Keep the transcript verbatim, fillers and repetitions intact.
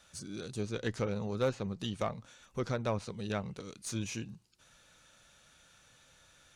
就是哎、欸，可能我在什么地方会看到什么样的资讯。